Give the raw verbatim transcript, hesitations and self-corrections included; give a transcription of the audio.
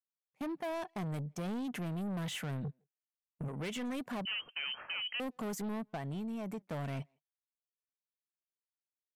Pimpa and the Daydreaming Mushroom, originally published by Cosimo Panini Editore.